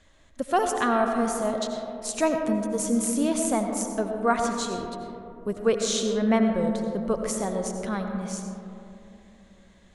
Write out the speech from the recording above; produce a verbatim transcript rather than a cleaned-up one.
The first hour of her search strengthened the sincere sense of gratitude with which she remembered the bookseller's kindness.